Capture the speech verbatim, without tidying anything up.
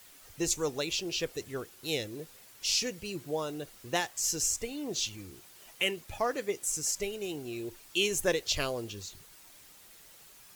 this relationship that you're in should be one that sustains you. And part of it sustaining you is that it challenges you.